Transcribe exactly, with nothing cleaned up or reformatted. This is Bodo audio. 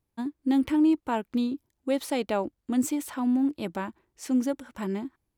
नोंथांनि पार्कनि वेबसाइटआव मोनसे सावमुं एबा सुंजोब होफानो